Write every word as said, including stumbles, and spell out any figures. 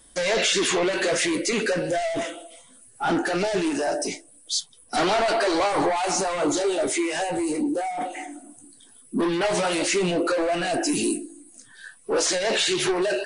فيكشف لك في تلك الدار عن كمال ذاته. أمرك الله عز وجل في هذه الدار بالنظر في مكوناته، وسيكشف لك